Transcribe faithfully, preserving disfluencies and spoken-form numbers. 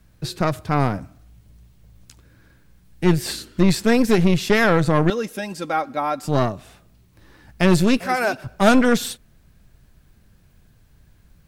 this tough time. It's these things that he shares are really things about God's love. And as we kind of understand